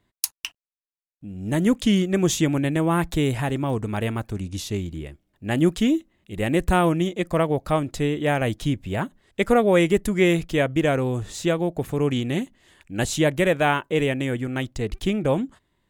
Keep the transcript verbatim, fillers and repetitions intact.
Nanyuki nĩ mũciĩ mũnene wake harĩ maũndũ marĩa matũrigicĩirie. Nanyuki ĩrĩa nĩ taũni ĩkoragwo kaunti ya Laikipia, ĩkoragwo ĩ gĩtugĩ kĩa mbirarũ cia gũkũ bũrũri-inĩ na cia Ngeretha ĩrĩa nĩyo United Kingdom,